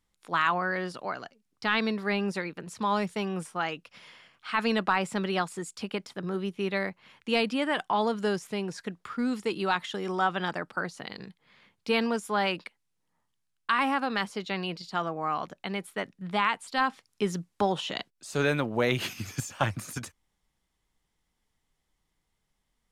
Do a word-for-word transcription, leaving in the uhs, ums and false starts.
flowers or like diamond rings or even smaller things like having to buy somebody else's ticket to the movie theater, the idea that all of those things could prove that you actually love another person, Dan was like, I have a message I need to tell the world, and it's that that stuff is bullshit. So then the way he decides to